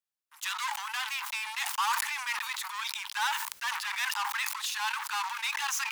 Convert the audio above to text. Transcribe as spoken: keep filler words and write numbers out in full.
ਜਦੋਂ ਉਹਨਾਂ ਦੀ ਟੀਮ ਨੇ ਆਖਰੀ ਮਿੰਟ ਵਿੱਚ ਗੋਲ ਕੀਤਾ ਤਾਂ ਜਗਨ ਆਪਣੇ ਉਤਸ਼ਾਹ ਨੂੰ ਕਾਬੂ ਨਹੀਂ ਕਰ ਸਕਿਆ।